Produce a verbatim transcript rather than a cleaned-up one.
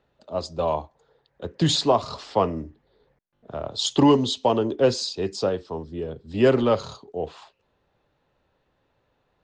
as daar 'n toeslag van uh, stroomspanning is, het sy vanweë weerlig of